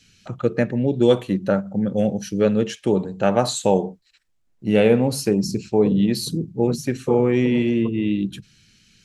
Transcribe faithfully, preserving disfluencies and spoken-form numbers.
Porque o tempo mudou aqui, tá? Come- on- Choveu a noite toda, e tava sol. E aí eu não sei se foi isso ou se foi, tipo,